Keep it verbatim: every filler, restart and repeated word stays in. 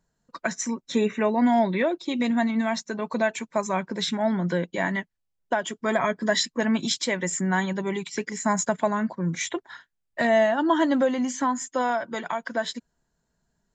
Asıl keyifli olan o oluyor ki benim hani üniversitede o kadar çok fazla arkadaşım olmadı. Yani daha çok böyle arkadaşlıklarımı iş çevresinden ya da böyle yüksek lisansta falan kurmuştum. Ee, ama hani böyle lisansta böyle arkadaşlık